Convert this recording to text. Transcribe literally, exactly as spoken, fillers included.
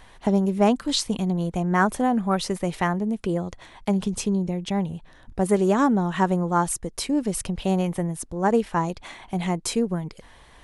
Having vanquished the enemy, they mounted on horses they found in the field and continued their journey. Basiliamo, having lost but two of his companions in this bloody fight and had two wounded,